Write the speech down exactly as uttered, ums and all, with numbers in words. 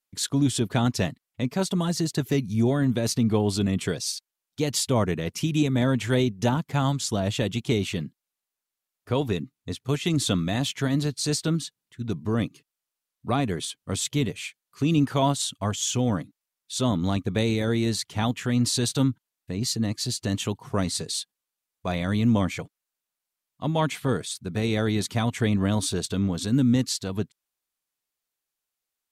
exclusive content, and customizes to fit your investing goals and interests. Get started at tdameritrade.com slash education. COVID is pushing some mass transit systems to the brink. Riders are skittish. Cleaning costs are soaring. Some, like the Bay Area's Caltrain system, face an existential crisis. By Arian Marshall. On March first, the Bay Area's Caltrain rail system was in the midst of a